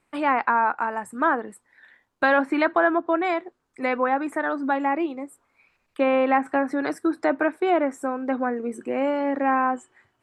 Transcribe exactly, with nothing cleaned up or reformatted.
a, a- a las madres. Pero sí le podemos poner, le voy a avisar a los bailarines que las canciones que usted prefiere son de Juan Luis Guerras,